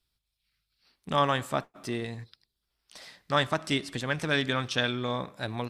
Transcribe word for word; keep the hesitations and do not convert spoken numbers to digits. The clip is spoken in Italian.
No, no, infatti, no, infatti, specialmente per il violoncello è molto